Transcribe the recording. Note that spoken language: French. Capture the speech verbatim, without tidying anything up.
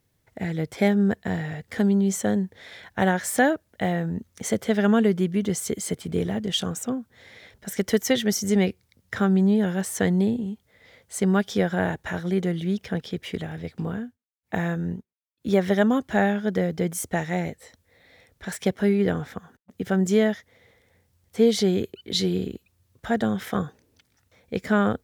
euh, le thème euh, Comme une nuit sonne. Alors ça, euh, c'était vraiment le début de c- cette idée-là de chanson. Parce que tout de suite, je me suis dit, mais quand minuit aura sonné, c'est moi qui aura à parler de lui quand il n'est plus là avec moi. Euh, il a vraiment peur de, de disparaître parce qu'il n'y a pas eu d'enfant. Il va me dire, tu sais, j'ai, j'ai pas d'enfant. Et quand,